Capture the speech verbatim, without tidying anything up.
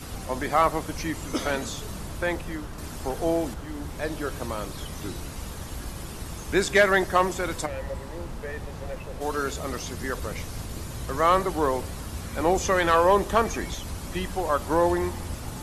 On behalf of the Chiefs of Defense, thank you for all you and your commands do. This gathering comes at a time when the rules-based international order is under severe pressure. Around the world, and also in our own countries, people are growing